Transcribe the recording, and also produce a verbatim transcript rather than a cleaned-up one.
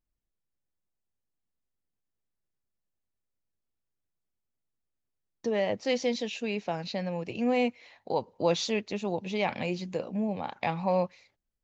对，最先是出于防身的目的，因为我我是就是我不是养了一只德牧嘛，然后